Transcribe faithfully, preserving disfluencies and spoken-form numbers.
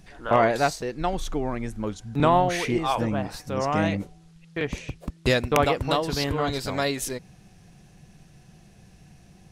No. All right, that's it. No scoring is the most no bullshit is thing the best, in this all right? game. Shush. Yeah, Do I no, get no scoring nice is amazing.